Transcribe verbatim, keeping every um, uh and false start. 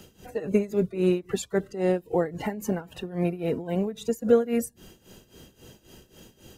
these would be prescriptive or intense enough to remediate language disabilities.